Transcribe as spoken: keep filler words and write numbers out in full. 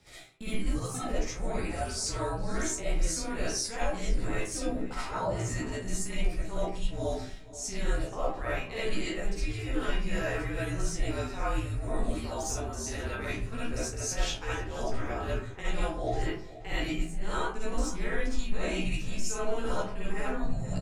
It looks like a droid out of Star Wars and is sort of strapped into it, so how is it that this thing can help people stand upright? And it, to give you an idea, everybody listening, of how you normally help someone stand upright, you put a, a special kind of belt around them and you'll hold it, and it's not the most guaranteed way to keep someone up no matter